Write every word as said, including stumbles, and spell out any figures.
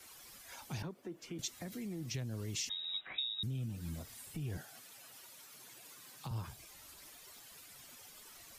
I hope they teach every new generation the meaning of fear. I